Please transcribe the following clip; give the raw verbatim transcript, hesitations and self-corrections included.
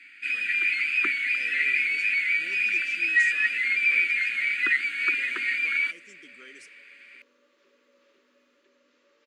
hilarious. More for the cheer side than the Fraser side. And then, but I think the greatest